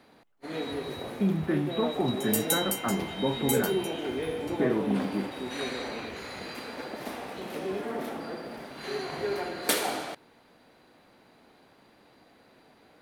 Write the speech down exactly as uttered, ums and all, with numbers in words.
Intentó contentar a los dos soberanos, pero dividió.